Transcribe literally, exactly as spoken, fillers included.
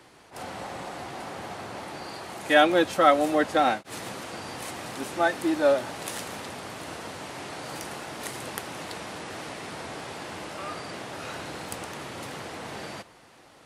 Okay, I'm going to try one more time. This might be the